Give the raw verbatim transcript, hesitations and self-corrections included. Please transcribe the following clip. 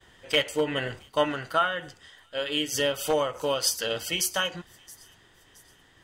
Catwoman common card uh, is a four cost uh, Fist type.